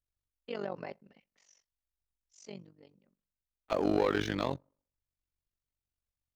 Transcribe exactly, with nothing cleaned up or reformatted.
Ele é o Mad Max. Sem dúvida nenhuma. Ah, o original?